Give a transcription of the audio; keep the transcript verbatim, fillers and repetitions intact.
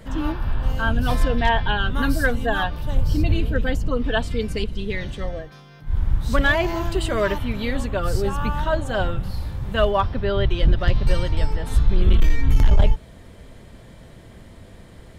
Team, um, and also a uh, member of the Committee for Bicycle and Pedestrian Safety here in Shorewood. When I moved to Shorewood a few years ago, it was because of the walkability and the bikeability of this community. I like